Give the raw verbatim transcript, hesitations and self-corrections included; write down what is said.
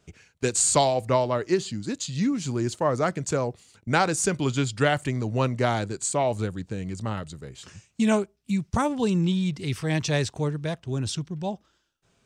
that solved all our issues. It's usually, as far as I can tell, not as simple as just drafting the one guy that solves everything, is my observation. You know, you probably need a franchise quarterback to win a Super Bowl,